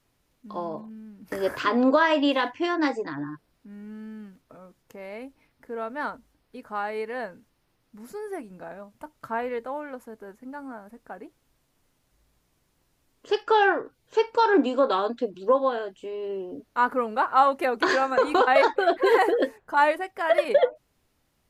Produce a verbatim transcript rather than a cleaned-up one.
어, 음, 그 단과일이라 표현하진 않아. 음, 오케이. 그러면 이 과일은 무슨 색인가요? 딱 과일을 떠올렸을 때 생각나는 색깔이? 색깔, 색깔을 네가 나한테 물어봐야지. 아, 그런가? 아, 오케이, 오케이. 그러면 이 과일, 과일 색깔이